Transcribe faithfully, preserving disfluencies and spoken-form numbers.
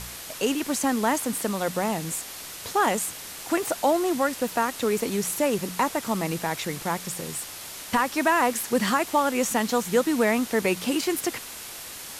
eighty percent less than similar brands. Plus, Quince only works with factories that use safe and ethical manufacturing practices. Pack your bags with high-quality essentials you'll be wearing for vacations to come.